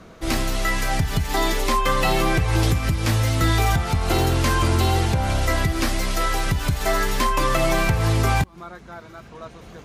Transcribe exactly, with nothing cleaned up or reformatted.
हमारा कार है ना थोड़ा सा उसके